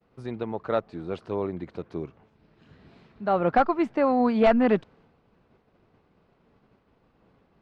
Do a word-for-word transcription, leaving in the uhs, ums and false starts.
Volim demokratiju, zašto volim diktaturu? Dobro, kako biste u jednoj rečenici